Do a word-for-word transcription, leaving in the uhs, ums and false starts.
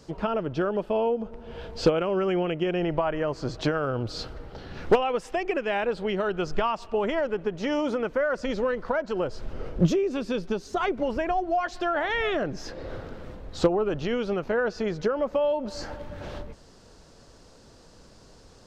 I'm kind of a germaphobe, so I don't really want to get anybody else's germs. Well, I was thinking of that as we heard this gospel here, that the Jews and the Pharisees were incredulous. Jesus' disciples, they don't wash their hands. So were the Jews and the Pharisees germaphobes?